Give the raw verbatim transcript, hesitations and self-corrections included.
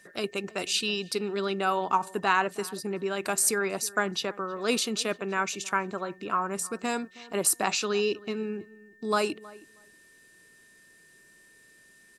I think that she didn't really know off the bat if this was going to be like a serious friendship or relationship, and now she's trying to like be honest with him, and especially in light